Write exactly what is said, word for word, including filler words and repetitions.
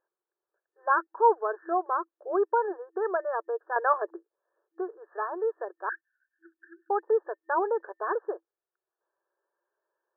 લાખો વર્ષોમાં કોઈ પણ રીતે મને અપેક્ષા ન હતી કે ઇઝરાયેલી સરકાર સુપ્રીમ કોર્ટની સત્તાઓને ઘટાડશે.